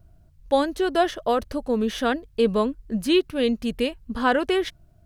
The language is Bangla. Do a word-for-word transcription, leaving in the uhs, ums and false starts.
পঞ্চদশ অর্থ কমিশন এবং জি টোয়েন্টিতে ভারতের